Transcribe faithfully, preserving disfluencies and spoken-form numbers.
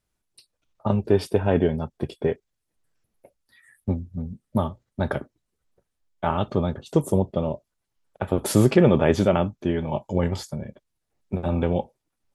安定して入るようになってきて。うんうん。まあ、なんか、あ、あとなんか一つ思ったのは、やっぱ続けるの大事だなっていうのは思いましたね。何でも。